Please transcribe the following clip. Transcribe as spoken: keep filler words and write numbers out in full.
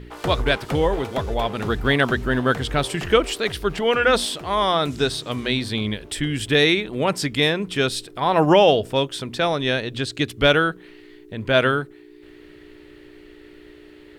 Welcome to At the Core with Walker Wildman and Rick Green. I'm Rick Green, America's Constitution Coach. Thanks for joining us on this amazing Tuesday. Once again, just on a roll, folks. I'm telling you, it just gets better and better.